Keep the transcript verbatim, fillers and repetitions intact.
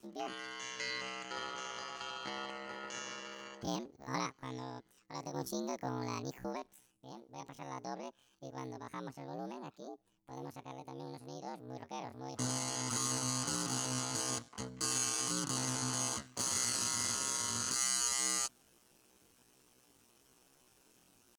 Bien, ahora cuando ahora tengo un single con la Nick Hubert. Bien, voy a pasar la doble y cuando bajamos el volumen aquí podemos sacarle también unos sonidos muy rockeros, muy...